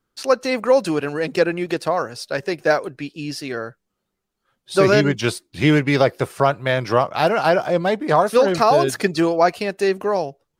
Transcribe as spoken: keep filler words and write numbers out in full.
Just let Dave Grohl do it and, and get a new guitarist. I think that would be easier. So, so then, he would just he would be like the front man drum. I don't. I. It might be hard. Phil for him Collins to... can do it. Why can't Dave Grohl?